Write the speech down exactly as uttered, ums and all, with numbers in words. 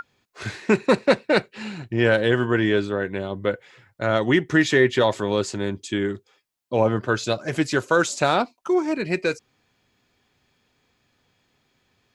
Yeah, everybody is right now. But uh, we appreciate y'all for listening to eleven Personnel. If it's your first time, go ahead and hit that